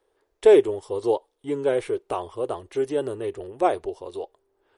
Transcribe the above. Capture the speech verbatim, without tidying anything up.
这种合作应该是党和党之间的那种外部合作，